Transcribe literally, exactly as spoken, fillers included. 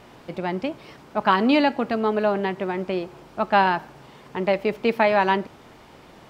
ఇటువంటి ఒక అన్యుల కుటుంబంలో ఉన్నటువంటి ఒక అంటే ఫిఫ్టీ ఫైవ్ అలాంటి